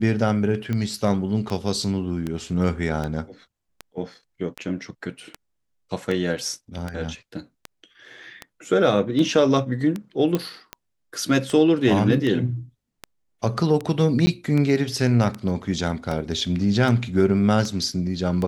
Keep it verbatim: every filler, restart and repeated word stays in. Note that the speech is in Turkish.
Birdenbire tüm İstanbul'un kafasını duyuyorsun. Öh yani. Of. Of. Yok canım, çok kötü. Kafayı yersin. Aynen. Gerçekten. Güzel abi. İnşallah bir gün olur. Kısmetse olur diyelim. Ne diyelim? Ahmetciğim, akıl okuduğum ilk gün gelip senin aklını okuyacağım kardeşim. Diyeceğim ki görünmez misin diyeceğim.